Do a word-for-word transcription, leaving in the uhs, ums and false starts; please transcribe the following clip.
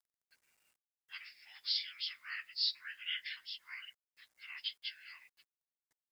When a fox hears a rabbit scream, it enters right, not to help.